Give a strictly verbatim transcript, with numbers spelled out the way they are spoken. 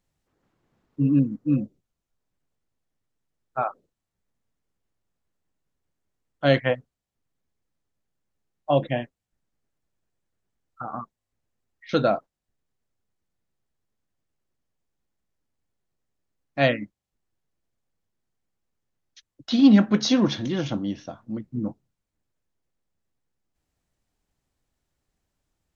嗯嗯嗯，啊，OK OK，啊啊，是的，哎，第一年不计入成绩是什么意思啊？我没听懂。